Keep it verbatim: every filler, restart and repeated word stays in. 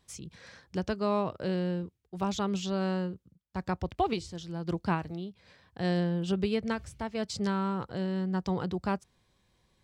Dlatego y, uważam, że taka podpowiedź też dla drukarni, y, żeby jednak stawiać na, y, na tą edukację